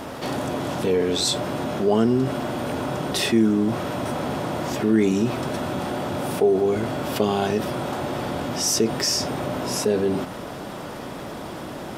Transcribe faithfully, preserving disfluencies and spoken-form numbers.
There's one, two, three, four, five, six, seven,